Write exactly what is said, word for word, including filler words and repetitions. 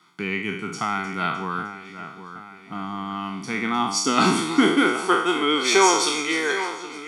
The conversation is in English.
big at the time that were um, taking off stuff for the movie. Showing some gear.